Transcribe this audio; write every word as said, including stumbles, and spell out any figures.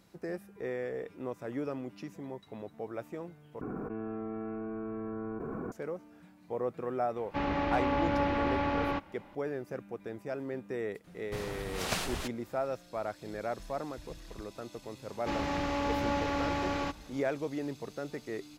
Eh, nos ayuda muchísimo como población. Por, por otro lado, hay muchas moléculas que pueden ser potencialmente eh, utilizadas para generar fármacos, por lo tanto conservarlas es importante. Y algo bien importante que